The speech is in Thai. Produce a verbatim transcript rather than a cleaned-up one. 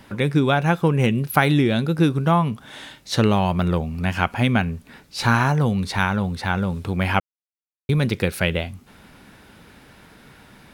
ก็คือว่าถ้าคุณเห็นไฟเหลืองก็คือคุณต้องชะลอมันลงนะครับให้มันช้าลงช้าลงช้าลงถูกไหมครับที่มันจะเกิดไฟแดง